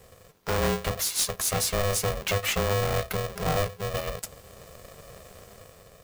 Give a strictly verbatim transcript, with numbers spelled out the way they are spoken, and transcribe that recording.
Early successor was the Egyptian American Blood named